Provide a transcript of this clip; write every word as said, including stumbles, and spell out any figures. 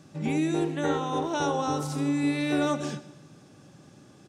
You know how I feel.